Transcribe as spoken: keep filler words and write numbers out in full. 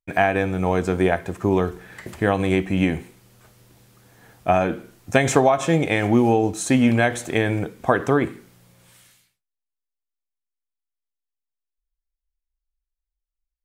and add in the noise of the active cooler here on the A P U. Uh, thanks for watching, and we will see you next in part three.